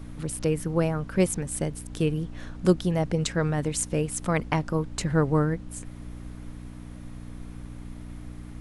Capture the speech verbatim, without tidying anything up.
Never stays away on Christmas, said Kitty, looking up into her mother's face for an echo to her words.